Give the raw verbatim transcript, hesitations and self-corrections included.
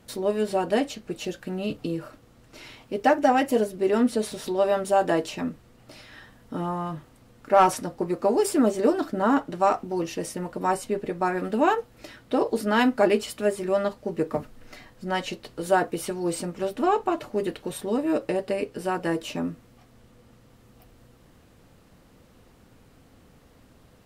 условию задачи подчеркни их. Итак, давайте разберемся с условием задачи. Красных кубиков восемь, а зеленых на два больше. Если мы к восьми прибавим два, то узнаем количество зеленых кубиков. Значит, запись восемь плюс два подходит к условию этой задачи.